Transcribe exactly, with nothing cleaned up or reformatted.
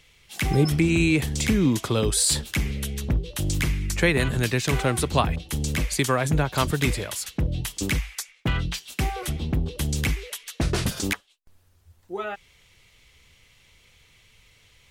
Maybe too close. Trade-in and additional terms apply. See Verizon dot com for details. What?